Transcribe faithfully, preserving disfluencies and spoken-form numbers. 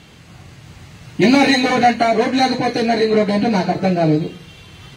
Inner ring road అంట, road లేకపోతే inner ring road అంటే నాకు అర్థం కాలేదు.